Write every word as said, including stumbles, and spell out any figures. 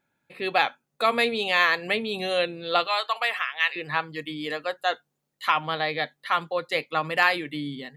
คือแบบก็ไม่มีงานไม่มีเงินแล้วก็ต้องไปหางานอื่นทำอยู่ดีแล้วก็จะทำอะไรกับทำพรอเจกต์เราไม่ได้อยู่ดีอะ